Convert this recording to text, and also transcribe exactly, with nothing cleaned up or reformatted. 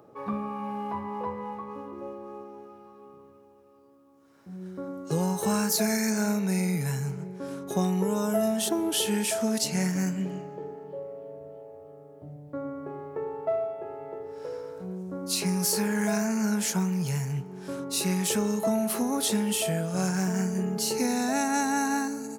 落花醉了梅园，恍若人生是初见。青丝染了双眼，携手共赴尘世万千。